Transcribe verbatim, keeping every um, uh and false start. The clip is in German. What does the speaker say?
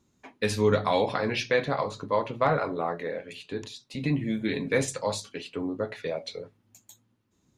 Es wurde auch eine später ausgebaute Wallanlage errichtet, die den Hügel in West-Ost-Richtung überquerte.